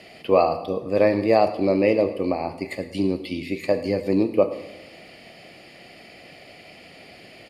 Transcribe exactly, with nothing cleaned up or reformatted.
effettuato, verrà inviata una mail automatica di notifica di avvenuto